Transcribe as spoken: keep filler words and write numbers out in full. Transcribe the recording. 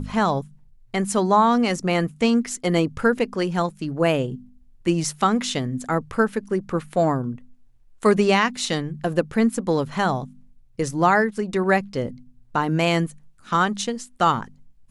health, and so long as man thinks in a perfectly healthy way, these functions are perfectly performed. For the action of the principle of health is largely directed by man's conscious thought